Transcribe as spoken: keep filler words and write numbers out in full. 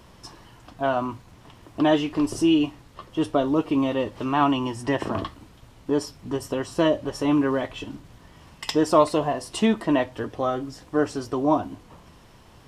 Um, and as you can see, just by looking at it, the mounting is different. This, this they're set the same direction. This also has two connector plugs versus the one.